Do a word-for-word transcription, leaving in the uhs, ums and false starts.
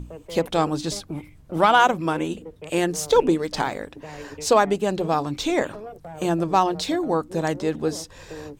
Kipton was just run out of money and still be retired. So I began to volunteer. And the volunteer work that I did was